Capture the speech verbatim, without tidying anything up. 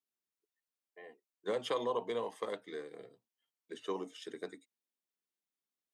إمم. لأ إن شاء الله ربنا يوفقك ل للشغل في الشركات الك